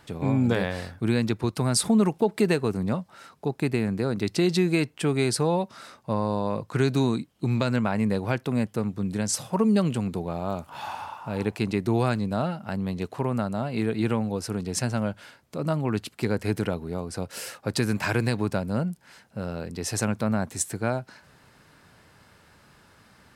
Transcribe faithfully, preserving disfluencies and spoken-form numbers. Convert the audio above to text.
음, 네. 우리가 이제 보통 한 손으로 꽂게 되거든요. 꽂게 되는데요. 이제 재즈계 쪽에서 어 그래도 음반을 많이 내고 활동했던 분들이 한 서른 명 정도가 아, 이렇게 이제 노환이나 아니면 이제 코로나나 이런, 이런 것으로 이제 세상을 떠난 걸로 집계가 되더라고요. 그래서 어쨌든 다른 해보다는 어 이제 세상을 떠난 아티스트가